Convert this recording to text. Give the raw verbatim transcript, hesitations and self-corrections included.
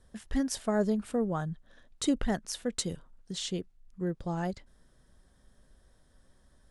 Fivepence farthing for one, twopence for two, the sheep replied.